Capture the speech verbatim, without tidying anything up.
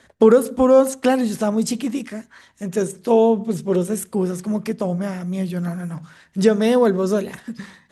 Puros, puros, claro, yo estaba muy chiquitica, entonces todo, pues puros excusas, como que todo me da miedo. Yo, no, no, no, yo me devuelvo sola.